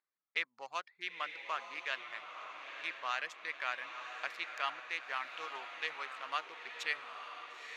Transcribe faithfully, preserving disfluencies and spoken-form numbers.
ਇਹ ਬਹੁਤ ਹੀ ਮੰਦਭਾਗੀ ਗੱਲ ਹੈ ਕਿ ਬਾਰਿਸ਼ ਦੇ ਕਾਰਨ ਅਸੀਂ ਕੰਮ 'ਤੇ ਜਾਣ ਤੋਂ ਰੋਕਦੇ ਹੋਏ ਸਮਾਂ ਤੋਂ ਪਿੱਛੇ ਹਾਂ।